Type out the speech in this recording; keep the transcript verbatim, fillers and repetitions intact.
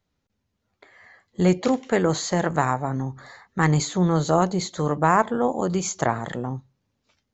Le truppe lo osservavano, ma nessuno osò disturbarlo o distrarlo.